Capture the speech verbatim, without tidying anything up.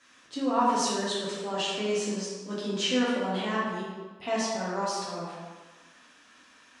Two officers with flushed faces, looking cheerful and happy, passed by Rostov.